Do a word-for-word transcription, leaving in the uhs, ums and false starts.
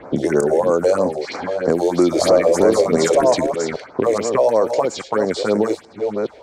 get her wire down, and we'll do the same thing on the other two. We're going to install our clutch spring assembly.